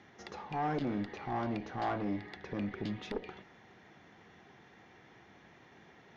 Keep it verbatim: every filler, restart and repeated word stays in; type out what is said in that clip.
tiny, tiny, tiny ten pin chip.